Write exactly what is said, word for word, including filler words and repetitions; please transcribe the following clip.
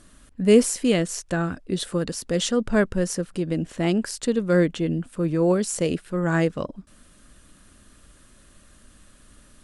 This fiesta is for the special purpose of giving thanks to the Virgin for your safe arrival.